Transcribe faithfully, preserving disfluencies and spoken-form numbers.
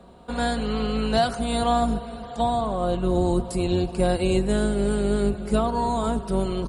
قالوا تلك إذا كرة